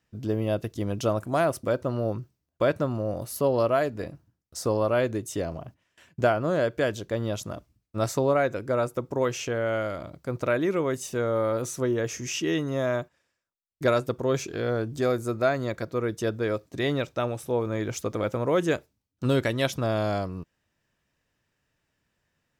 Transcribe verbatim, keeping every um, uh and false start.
для меня такими Junk Miles, поэтому, поэтому соло-райды, соло-райды тема. Да, ну и опять же, конечно, на соло-райдах гораздо проще контролировать э, свои ощущения, гораздо проще э, делать задания, которые тебе дает тренер там условно или что-то в этом роде. Ну и, конечно,